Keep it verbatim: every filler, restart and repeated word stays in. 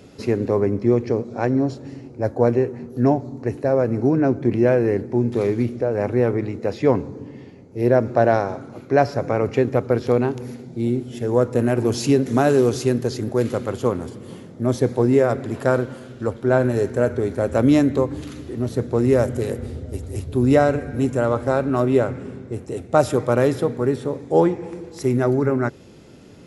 ciento veintiocho años, la cual no prestaba ninguna utilidad desde el punto de vista de rehabilitación. Eran para plaza para ochenta personas y llegó a tener doscientas, más de doscientas cincuenta personas. No se podía aplicar los planes de trato y tratamiento, no se podía este, estudiar ni trabajar, no había este, espacio para eso, por eso hoy se inaugura una